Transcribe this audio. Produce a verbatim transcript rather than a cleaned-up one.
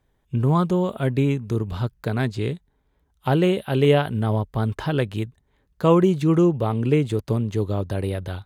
ᱱᱚᱶᱟ ᱫᱚ ᱟᱹᱰᱤ ᱫᱩᱨᱵᱷᱟᱜᱽ ᱠᱟᱱᱟ ᱡᱮ ᱟᱞᱮ ᱟᱞᱮᱭᱟᱜ ᱱᱟᱶᱟ ᱯᱟᱱᱛᱷᱟ ᱞᱟᱹᱜᱤᱫ ᱠᱟᱹᱣᱰᱤ ᱡᱩᱲᱩ ᱵᱟᱝᱞᱮ ᱡᱚᱛᱚᱱ ᱡᱚᱜᱟᱣ ᱫᱟᱲᱮᱭᱟᱫᱟ ᱾